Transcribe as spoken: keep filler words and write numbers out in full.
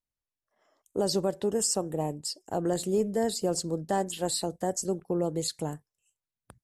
Les obertures són grans, amb les llindes i els muntants ressaltats d'un color més clar.